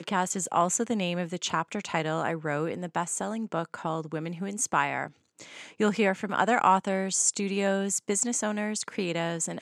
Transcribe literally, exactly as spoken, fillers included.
Podcast is also the name of the chapter title I wrote in the best-selling book called Women Who Inspire. You'll hear from other authors, studios, business owners, creatives, and